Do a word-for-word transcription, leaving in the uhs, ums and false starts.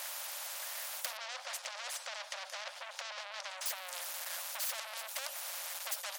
Tomaba pastillas para tratar un problema de insomnio. Usualmente, despertaba